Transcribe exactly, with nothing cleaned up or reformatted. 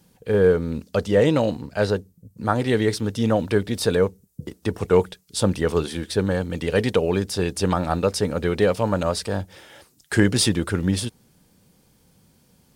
Øhm, og de er enormt, altså mange af de her virksomheder, de er enormt dygtige til at lave det produkt, som de har fået succes med, men de er rigtig dårlige til, til mange andre ting, og det er jo derfor, man også skal købe sit økonomisystem.